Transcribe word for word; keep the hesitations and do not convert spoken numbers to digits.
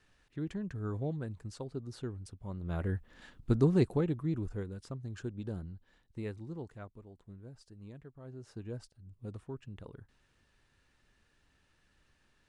She returned to her home and consulted the servants upon the matter, but though they quite agreed with her that something should be done, they had little capital to invest in the enterprises suggested by the fortune-teller.